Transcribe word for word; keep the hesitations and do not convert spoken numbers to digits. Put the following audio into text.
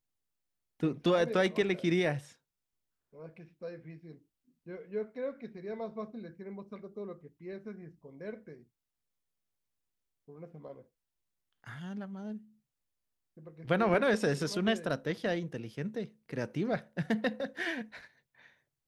¿Tú, tú, tú Híjole, ahí qué no, elegirías? no, es que sí está difícil. Yo, yo creo que sería más fácil decir en voz alta todo lo que piensas y esconderte por una semana. Ah, la madre. Sí, porque si Bueno, eres bueno, esa, esa es una formas de, estrategia inteligente, creativa.